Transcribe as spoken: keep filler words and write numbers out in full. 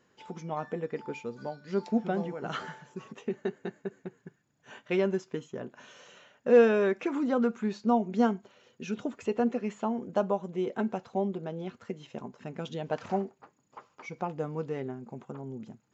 Il faut que je me rappelle de quelque chose. Bon, je coupe, hein, bon, du voilà. coup. Rien de spécial. Euh, que vous dire de plus? Non, bien. Je trouve que c'est intéressant d'aborder un patron de manière très différente. Enfin, quand je dis un patron, je parle d'un modèle, hein, comprenons-nous bien.